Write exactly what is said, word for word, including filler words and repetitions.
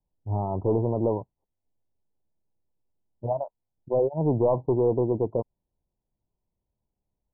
हाँ थोड़ी सी मतलब यार, वही है ना कि जॉब सिक्योरिटी के चक्कर